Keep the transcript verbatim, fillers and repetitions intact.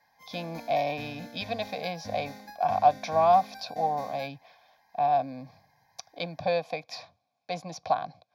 making a, even if it is a, a draft or a um, imperfect business plan,